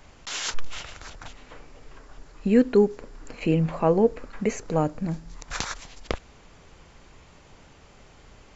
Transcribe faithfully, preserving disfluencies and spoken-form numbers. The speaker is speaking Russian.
ютуб фильм холоп бесплатно